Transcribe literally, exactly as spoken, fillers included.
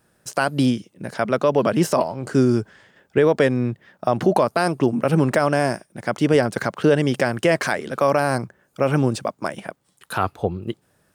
สตาร์ทดีนะครับแล้วก็บทบาทที่สองคือเรียกว่าเป็นผู้ก่อตั้งกลุ่มรัฐธรรมนูญก้าวหน้านะครับที่พยายามจะขับเคลื่อนให้มีการแก้ไขแล้วก็ร่างรัฐธรรมนูญฉบับใหม่ครับครับผม